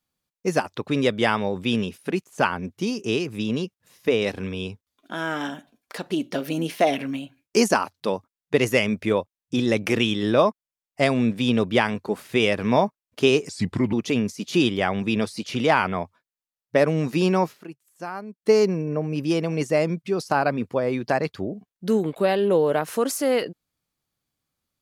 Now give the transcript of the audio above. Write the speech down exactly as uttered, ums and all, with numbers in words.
Esatto, quindi abbiamo vini frizzanti e vini fermi. Ah, capito, vini fermi. Esatto, per esempio il Grillo è un vino bianco fermo che si produce in Sicilia, un vino siciliano. Per un vino frizzante non mi viene un esempio, Sara, mi puoi aiutare tu? Dunque, allora, forse